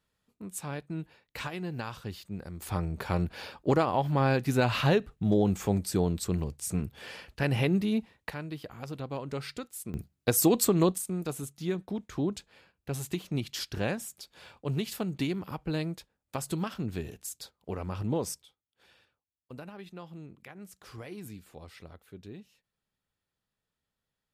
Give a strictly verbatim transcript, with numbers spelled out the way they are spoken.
Zeiten keine Nachrichten empfangen kann oder auch mal diese Halbmondfunktion zu nutzen. Dein Handy kann dich also dabei unterstützen, es so zu nutzen, dass es dir gut tut, dass es dich nicht stresst und nicht von dem ablenkt, was du machen willst oder machen musst. Und dann habe ich noch einen ganz crazy Vorschlag für dich.